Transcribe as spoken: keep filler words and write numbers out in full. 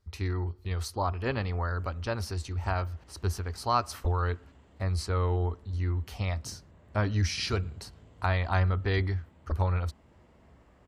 to, you know, slot it in anywhere, but in Genesis you have specific slots for it, and so you can't, uh, you shouldn't. I, I'm a big proponent of